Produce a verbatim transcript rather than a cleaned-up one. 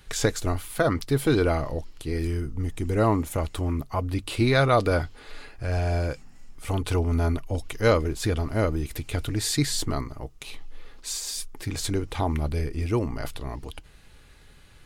sextonhundrafemtiofyra och är ju mycket berömd för att hon abdikerade eh, från tronen och över, sedan övergick till katolicismen och s- till slut hamnade i Rom efter att ha bott.